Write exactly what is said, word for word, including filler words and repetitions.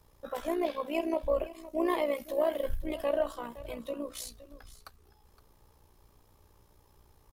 Ocupación del gobierno por una eventual República Roja en Toulouse.